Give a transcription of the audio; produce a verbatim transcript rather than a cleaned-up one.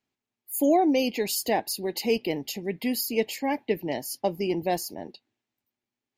Four major steps were taken to reduce the attractiveness of the investment.